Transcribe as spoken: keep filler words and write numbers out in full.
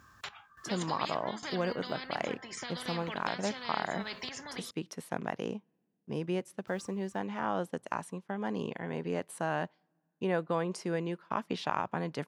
to model what it would look like if someone got out of their car to speak to somebody. Maybe it's the person who's unhoused that's asking for money, or maybe it's uh, you know, going to a new coffee shop on a different